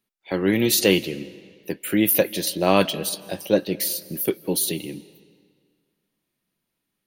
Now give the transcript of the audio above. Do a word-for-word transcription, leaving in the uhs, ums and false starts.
Haruno Stadium, the prefecture's largest athletics and football stadium.